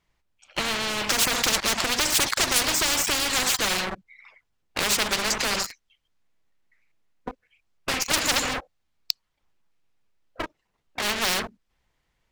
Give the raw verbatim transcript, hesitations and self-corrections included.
E tô sendo a comida típica deles é esse hash brown. Eu achei bem gostoso. Aham.